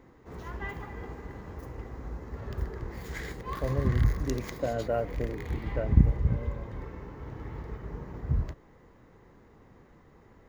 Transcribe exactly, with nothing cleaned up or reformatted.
Onun bir iki tane daha serisi güzel.